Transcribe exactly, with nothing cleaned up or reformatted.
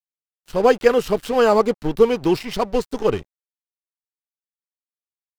সবাই কেন সবসময় আমাকে প্রথমে দোষী সাব্যস্ত করে?